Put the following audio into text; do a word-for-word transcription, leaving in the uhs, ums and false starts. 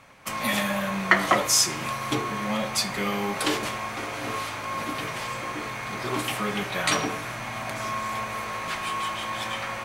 And let's see, we want it to go a little further down.